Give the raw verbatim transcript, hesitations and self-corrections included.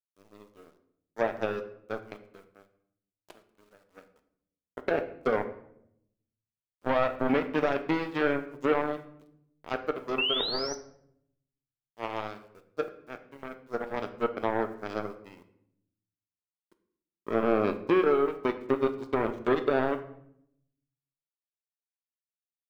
flathead, that means different. Okay, so what will make it easier drilling, I put a little bit of oil on the tip, not too much, because I don't want it dripping all over my L E D. What I'm going to do, make sure this is going straight down.